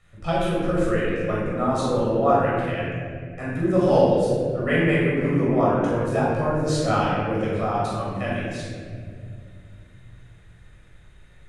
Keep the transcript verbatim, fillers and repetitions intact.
Pipes were perforated like the nozzle of a watering can, and through the holes, the rainmaker blew the water towards that part of the sky where the clouds hung heaviest.